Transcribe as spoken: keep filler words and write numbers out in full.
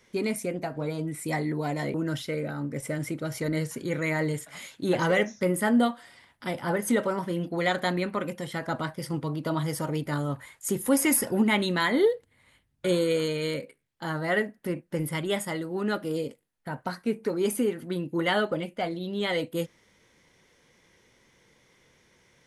tiene cierta coherencia el lugar a donde uno llega, aunque sean situaciones irreales. Y a Así ver, es. pensando, a, a ver si lo podemos vincular también, porque esto ya capaz que es un poquito más desorbitado. Si fueses un animal, eh, a ver, ¿te pensarías alguno que capaz que estuviese vinculado con esta línea de que